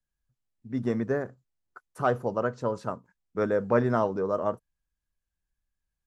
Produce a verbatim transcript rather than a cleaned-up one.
bir gemide tayfa olarak çalışan, böyle balina avlıyorlar artık.